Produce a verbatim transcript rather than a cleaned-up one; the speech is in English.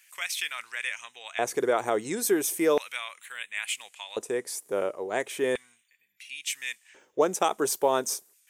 question on Reddit Humble asking about how users feel about current national politics, the election, impeachment. One top response